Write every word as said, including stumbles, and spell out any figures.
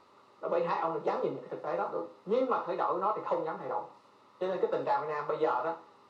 Là bởi hai ông dám nhìn cái thực tế đó được. Nhưng mà thái độ nó thì không dám thay đổi. Cho nên cái tình trạng Việt Nam bây giờ đó